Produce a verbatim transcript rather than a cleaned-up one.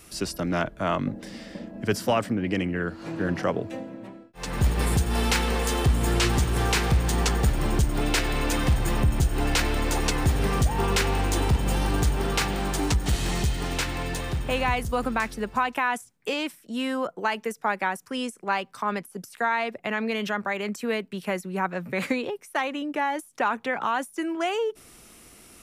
system that um, if it's flawed from the beginning, you're, you're in trouble. Hey guys, welcome back to the podcast. If you like this podcast, please like, comment, subscribe, and I'm going to jump right into it because we have a very exciting guest, Doctor Austin Lake.